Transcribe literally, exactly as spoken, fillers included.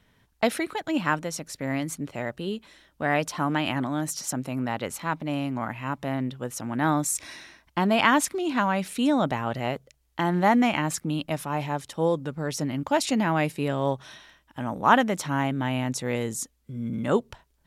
I frequently have this experience in therapy where I tell my analyst something that is happening or happened with someone else, and they ask me how I feel about it, and then they ask me if I have told the person in question how I feel, and a lot of the time my answer is nope.